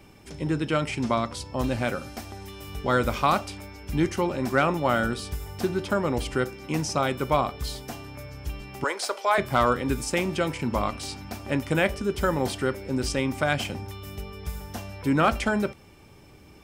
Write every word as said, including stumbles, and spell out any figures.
into the junction box on the header. Wire the hot, neutral, and ground wires to the terminal strip inside the box. Bring supply power into the same junction box and connect to the terminal strip in the same fashion. Do not turn the